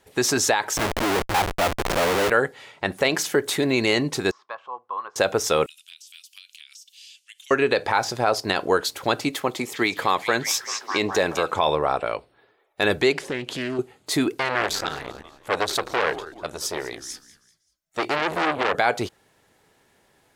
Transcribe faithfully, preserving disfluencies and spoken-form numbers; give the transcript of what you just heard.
This is Zach Simpson with Packed Up Accelerator, and thanks for tuning in to this special bonus episode of the Passive House Podcast, recorded at Passive House Network's twenty twenty-three conference in Denver, Colorado. And a big thank you to EnnerSign for the support of the series. The interview you're about to hear